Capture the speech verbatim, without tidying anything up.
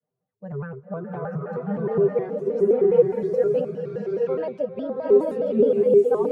With around one thousand two hundred